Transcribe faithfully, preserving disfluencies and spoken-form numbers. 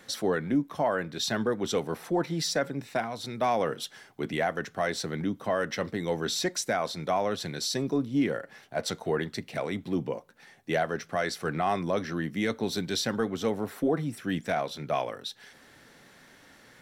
for a new car in December was over forty-seven thousand dollars, with the average price of a new car jumping over six thousand dollars in a single year. That's according to Kelley Blue Book. The average price for non-luxury vehicles in December was over forty-three thousand dollars.